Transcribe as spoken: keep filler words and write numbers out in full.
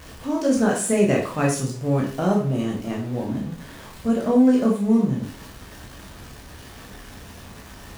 Paul does not say that Christ was born of man and woman, but only of woman.